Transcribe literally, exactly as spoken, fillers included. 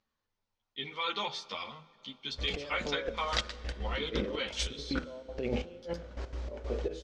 In Valdosta gibt es den Freizeitpark Wild Adventures.